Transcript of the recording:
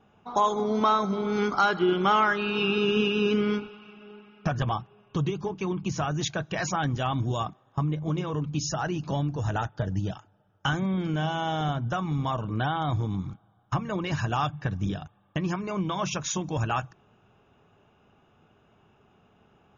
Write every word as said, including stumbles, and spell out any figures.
قومهم अजमाइन। तर्जमा, तो देखो कि उनकी साजिश का कैसा अंजाम हुआ, हमने उन्हें और उनकी सारी कौम को हलाक कर दिया। अन्ना दम्मरनाहुम, हमने उन्हें हलाक कर दिया, यानी हमने उन नौ शख्सों को हलाक